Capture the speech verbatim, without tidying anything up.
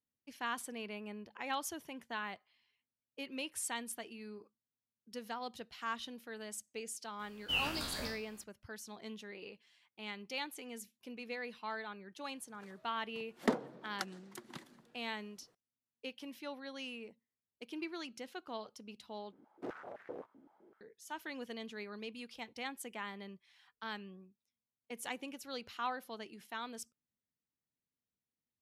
fascinating. And I also think that it makes sense that you developed a passion for this based on your own experience with personal injury. And dancing is can be very hard on your joints and on your body. Um, and it can feel really, it can be really difficult to be told you're suffering with an injury, or maybe you can't dance again. And um, it's, I think it's really powerful that you found this